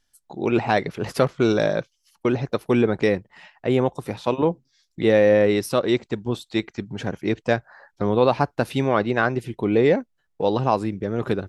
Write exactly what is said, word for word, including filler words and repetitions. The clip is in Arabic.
كل حاجة في الحوار، في, ال- في كل حتة، في كل مكان. أي موقف يحصل له ي- يص- يكتب بوست، يكتب مش عارف ايه بتاع. فالموضوع ده حتى في معيدين عندي في الكلية، والله العظيم بيعملوا كده.